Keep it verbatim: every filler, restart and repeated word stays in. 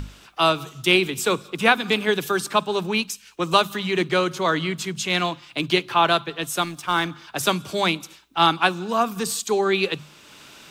of David. So if you haven't been here the first couple of weeks, would love for you to go to our YouTube channel and get caught up at, at some time, at some point. Um, I love the story